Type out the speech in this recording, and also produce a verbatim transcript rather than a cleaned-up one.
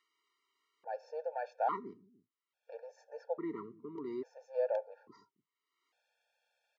Mais cedo ou mais tarde, eles descobrirão como ler esses hieróglifos.